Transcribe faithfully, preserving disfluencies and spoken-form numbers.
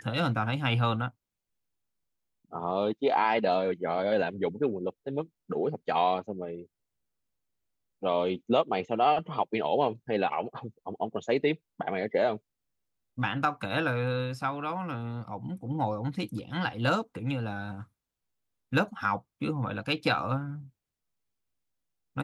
Thế người ta thấy hay hơn đó. Ờ chứ ai đời trời ơi lạm dụng cái nguồn lực tới mức đuổi học trò xong rồi rồi lớp mày sau đó nó học yên ổn không hay là ổng ổng ổng ổng còn sấy tiếp bạn mày có kể không? Bạn tao kể là sau đó là ổng cũng ngồi ổng thuyết giảng lại lớp, kiểu như là lớp học chứ không phải là cái chợ. Nói